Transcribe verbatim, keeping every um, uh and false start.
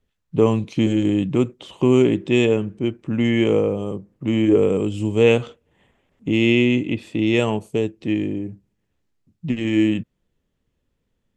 Donc, euh, d'autres étaient un peu plus, euh, plus euh, ouverts et essayaient en fait euh, de,